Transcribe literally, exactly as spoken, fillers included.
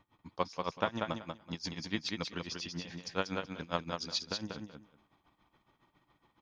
Посла Танина незамедлительно провести неофициальное пленарное заседание